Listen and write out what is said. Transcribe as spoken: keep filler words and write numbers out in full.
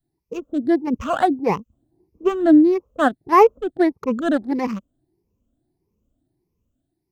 इसो गोजोनथाव आइडिया जों नोंनि सारप्राइज रिकुवेस्टखौ गोरोबहोनो हागोन।